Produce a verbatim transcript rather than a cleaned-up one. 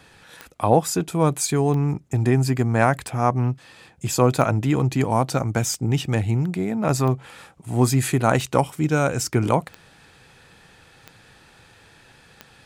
Auch Situationen, in denen Sie gemerkt haben, ich sollte an die und die Orte am besten nicht mehr hingehen, also wo Sie vielleicht doch wieder es gelockt